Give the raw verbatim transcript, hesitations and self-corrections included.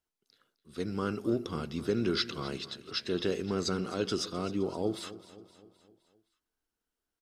Wenn mein Opa die Wände streicht, stellt er immer sein altes Radio auf.